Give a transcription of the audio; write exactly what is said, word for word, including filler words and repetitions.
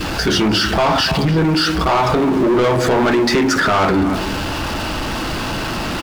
zwischen Sprachstilen, Sprachen oder Formalitätsgraden.